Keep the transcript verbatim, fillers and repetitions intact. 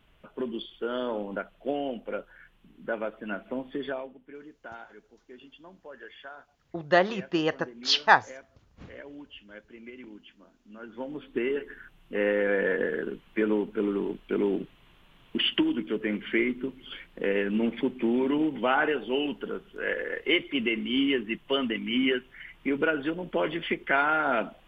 da produção, da compra, da vacinação seja algo prioritário, porque a gente não pode achar o da libeta é, é a última, é a primeira e última. Nós vamos ter, é, pelo, pelo, pelo estudo que eu tenho feito, é, num futuro, várias outras é, epidemias e pandemias, e o Brasil não pode ficar